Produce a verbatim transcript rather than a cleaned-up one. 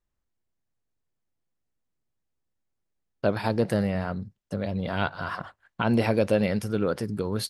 طب حاجة تانية يا عم، طب يعني ع- ع- عندي حاجة تانية. انت دلوقتي اتجوزت